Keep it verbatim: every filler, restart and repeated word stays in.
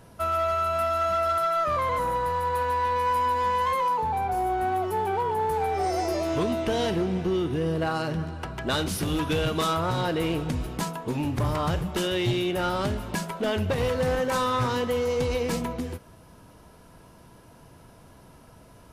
உம் தழும்புகளால் நான் சுகமானேன், உம் வார்த்தையினால் நான் பெலனானேன்.